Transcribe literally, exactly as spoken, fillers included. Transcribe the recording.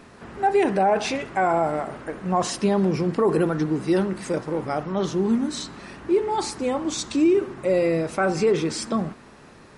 Na verdade, a, nós temos um programa de governo que foi aprovado nas urnas e nós temos que é, fazer a gestão.